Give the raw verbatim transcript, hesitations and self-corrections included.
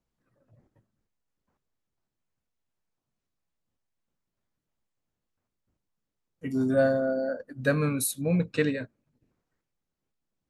ال- الدم من سموم الكلية.